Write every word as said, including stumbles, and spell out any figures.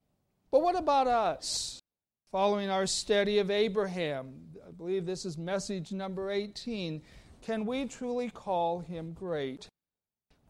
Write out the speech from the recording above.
But what about us? Following our study of Abraham, I believe this is message number eighteen. Can we truly call him great?